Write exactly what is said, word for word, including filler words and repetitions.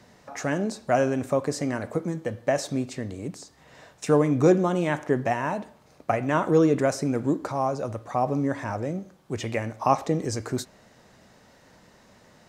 trends rather than focusing on equipment that best meets your needs, throwing good money after bad by not really addressing the root cause of the problem you're having, which again often is acoustic.